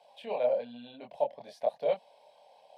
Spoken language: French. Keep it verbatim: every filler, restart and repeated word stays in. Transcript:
sur la, le propre des startups.